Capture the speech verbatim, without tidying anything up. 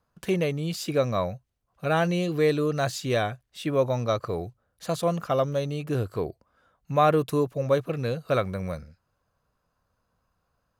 थैनायनि सिगाङाव, रानी वेलु नाचिया शिवगंगाखौ सासन खालामनायनि गोहोखौ मारुथु फंबायफोरनो होलांदोंमोन।